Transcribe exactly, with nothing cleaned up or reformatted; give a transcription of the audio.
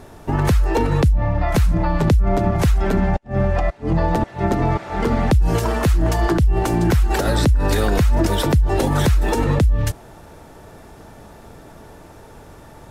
Каждое дело вышло ок.